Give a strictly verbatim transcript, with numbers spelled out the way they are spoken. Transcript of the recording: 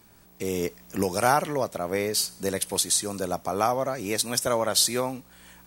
eh, lograrlo a través de la exposición de la palabra, y es nuestra oración